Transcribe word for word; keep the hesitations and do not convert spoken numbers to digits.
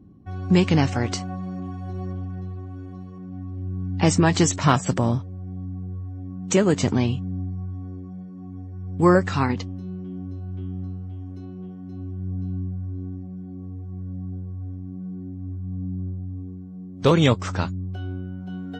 Make an effort. As much as possible. Diligently. Work hard.努力家。